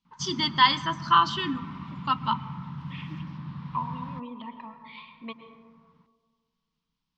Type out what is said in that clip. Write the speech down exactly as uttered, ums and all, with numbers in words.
Petit détail, ça sera chelou, pourquoi pas. Oui, oui, d'accord. Mais